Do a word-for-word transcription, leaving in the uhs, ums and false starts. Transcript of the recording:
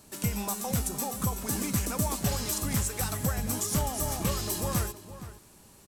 Gave my own to hook up with me. Now I'm on your screens, I got a brand new song. Learn the word.